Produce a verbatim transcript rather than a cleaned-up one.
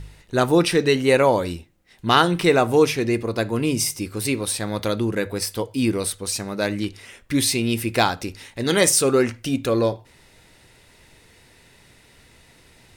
la voce degli eroi, ma anche la voce dei protagonisti, così possiamo tradurre questo Heroes, possiamo dargli più significati. E non è solo il titolo